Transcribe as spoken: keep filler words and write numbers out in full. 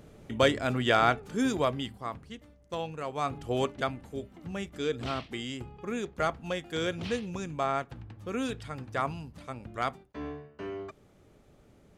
ใบอนุญาตถือว่ามีความผิดต้องระวังโทษจำคุกไม่เกินห้าปีหรือปรับไม่เกิน หนึ่งหมื่น บาทหรือทั้งจำทั้งปรับ